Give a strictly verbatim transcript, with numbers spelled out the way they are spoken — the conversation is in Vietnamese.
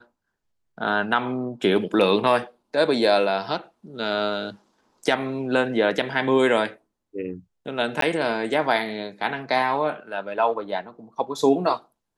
à, năm triệu một lượng thôi, tới bây giờ là hết uh, trăm lên giờ trăm hai mươi rồi. Ừ. Nên là anh thấy là giá vàng khả năng cao á, là về lâu về dài nó cũng không có xuống đâu.